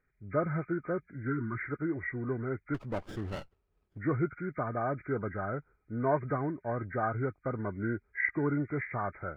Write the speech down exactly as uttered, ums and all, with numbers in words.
در حقیقت یہ مشرقی اصولوں میں کک باکسنگ ہے جو ہٹ کی تعداد کے بجائے ناک ڈاؤن اور جارحیت پر مبنی اسکورنگ کے ساتھ ہے۔